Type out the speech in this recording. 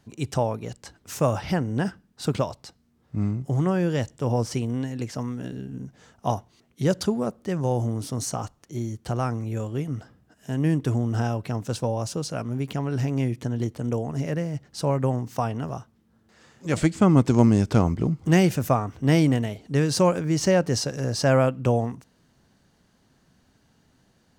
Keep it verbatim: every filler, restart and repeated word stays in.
i taget för henne såklart. Mm. Och hon har ju rätt att ha sin liksom, ja, jag tror att det var hon som satt i talangjuryn. Nu är inte hon här och kan försvara sig och sådär, men vi kan väl hänga ut henne lite ändå. Är det Sara Dawn Finer, va? Jag fick fram att det var Mia Törnblom. Nej för fan, nej nej nej. Det är så, vi säger att det är Sarah Dawn.